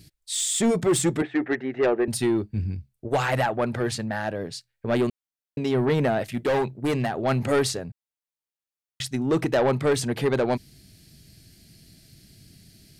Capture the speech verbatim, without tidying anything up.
super, super, super detailed into mm-hmm. why that one person matters and why you'll in the arena if you don't win that one person. Actually look at that one person or care about that one